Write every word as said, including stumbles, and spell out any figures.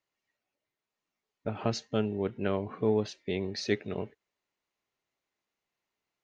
The husband would know who was being signalled.